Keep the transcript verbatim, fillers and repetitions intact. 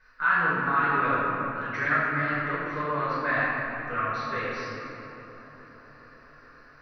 I know mighty well that a drownded man don't float on his back, but on his face.